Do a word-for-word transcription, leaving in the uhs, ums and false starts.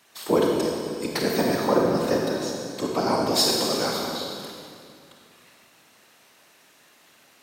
fuerte y crece mejor en macetas, propagándose por gajos.